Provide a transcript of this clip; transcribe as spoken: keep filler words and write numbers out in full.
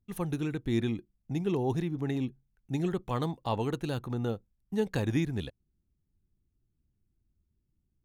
ഫണ്ടുകളുടെ പേരിൽ നിങ്ങൾ ഓഹരി വിപണിയിൽ നിങ്ങളുടെ പണം അപകടത്തിലാക്കുമെന്ന് ഞാൻ കരുതിയിരുന്നില്ല.